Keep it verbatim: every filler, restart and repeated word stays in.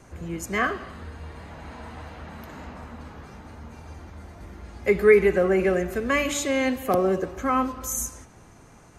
Use now. Agree to the legal information, follow the prompts.